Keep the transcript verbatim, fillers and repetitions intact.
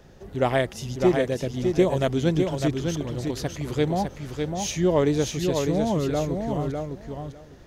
de la réactivité, de l'adaptabilité, on a besoin de tous et tous. Donc on s'appuie vraiment sur les associations, là en l'occurrence.